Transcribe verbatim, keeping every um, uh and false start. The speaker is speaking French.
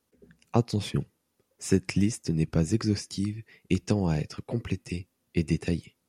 Attention, cette liste n'est pas exhaustive et tend à être complétée et détaillée.